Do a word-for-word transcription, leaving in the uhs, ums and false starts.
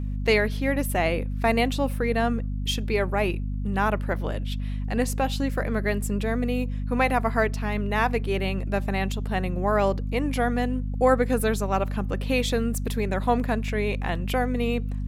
They are here to say financial freedom should be a right, not a privilege, and especially for immigrants in Germany who might have a hard time navigating the financial planning world in German, or because there's a lot of complications between their home country and Germany,